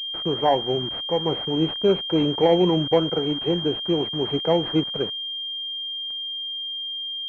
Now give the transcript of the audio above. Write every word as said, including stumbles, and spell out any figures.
diversos àlbums com a solistes que inclouen un bon reguitzell d'estils musicals diferents.